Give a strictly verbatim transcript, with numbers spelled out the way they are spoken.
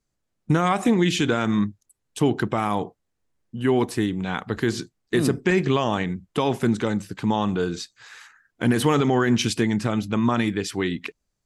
No, I think we should um, talk about your team, Nat, because it's hmm. a big line. Dolphins going to the Commanders. And it's one of the more interesting in terms of the money this week.